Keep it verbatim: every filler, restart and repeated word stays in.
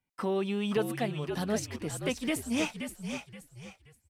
こういう色使いも楽しくて素敵ですね。